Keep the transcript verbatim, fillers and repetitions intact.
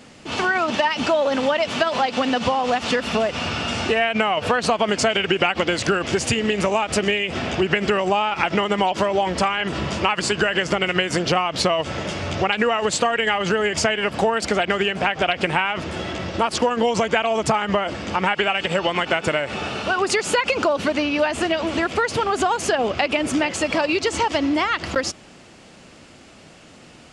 Through that goal and what it felt like when the ball left your foot. Yeah, no, first off, I'm excited to be back with this group. This team means a lot to me. We've been through a lot. I've known them all for a long time. And obviously, Greg has done an amazing job. So when I knew I was starting, I was really excited, of course, because I know the impact that I can have. Not scoring goals like that all the time, but I'm happy that I can hit one like that today. Well, it was your second goal for the U S, and it, your first one was also against Mexico. You just have a knack for